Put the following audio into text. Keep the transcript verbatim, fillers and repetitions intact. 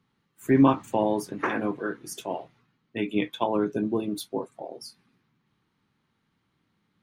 Fremont Falls in Hanover is tall, making it taller than Williamsport Falls.